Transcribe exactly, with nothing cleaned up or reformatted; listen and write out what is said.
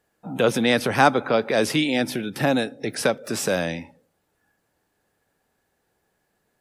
doesn't answer Habakkuk as he answered the tenant, except to say,